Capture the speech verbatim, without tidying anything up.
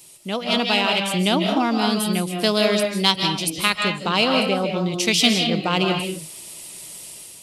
No antibiotics, no hormones, no fillers, nothing. Just packed with bioavailable nutrition that your body